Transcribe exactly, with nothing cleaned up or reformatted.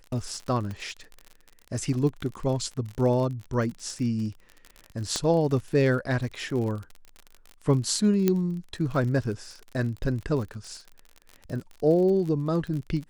astonished, as he looked across the broad bright sea, and saw the fair Attic shore, from Sunium to Hymettus and Pentelicus, and all the mountain-peaked